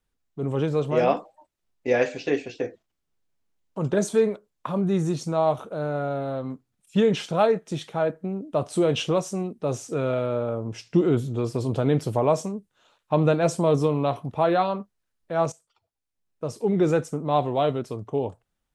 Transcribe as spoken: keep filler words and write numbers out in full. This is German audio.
Wenn du verstehst, was ich meine? Ja, ja, ich verstehe, ich verstehe. Und deswegen haben die sich nach ähm, vielen Streitigkeiten dazu entschlossen, das, äh, das, das Unternehmen zu verlassen. Haben dann erstmal so nach ein paar Jahren erst das umgesetzt mit Marvel Rivals und Co.